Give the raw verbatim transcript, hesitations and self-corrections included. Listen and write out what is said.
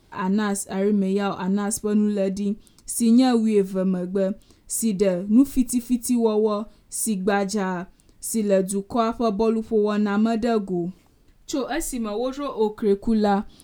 Anas Arimeya Anas ƒe nuleɖi si nye wuieve megbe si ɖe nufitifiti wɔwɔ si gbadza si le dukɔa ƒe bɔluƒo wɔna me ɖe go. Tso esime woɖo okreku la,